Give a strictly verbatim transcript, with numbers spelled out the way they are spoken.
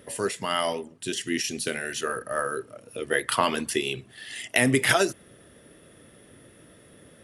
First mile distribution centers are, are a very common theme. And because